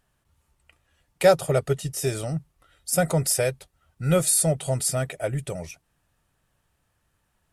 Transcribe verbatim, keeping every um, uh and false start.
quatre la Petite Saison, cinquante-sept, neuf cent trente-cinq à Luttange